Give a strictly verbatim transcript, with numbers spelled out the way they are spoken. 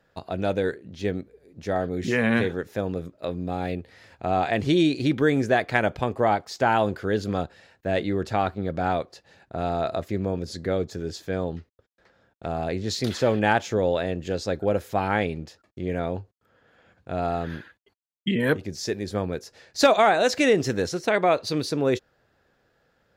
another Jim Jarmusch yeah. favorite film of, of mine. Uh, and he, he brings that kind of punk rock style and charisma that you were talking about uh, a few moments ago to this film. Uh, he just seems so natural and just like, what a find, you know? Um, yeah, you could sit in these moments. So, all right, let's get into this. Let's talk about some assimilation.